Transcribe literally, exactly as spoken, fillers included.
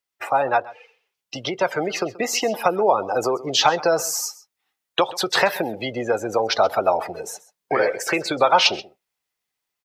gefallen hat, die geht da für mich so ein bisschen verloren. Also ihn scheint das doch zu treffen, wie dieser Saisonstart verlaufen ist. Oder extrem zu überraschen.